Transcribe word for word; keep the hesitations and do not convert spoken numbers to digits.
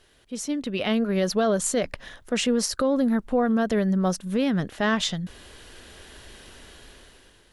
She seemed to be angry as well as sick, for she was scolding her poor mother in the most vehement fashion.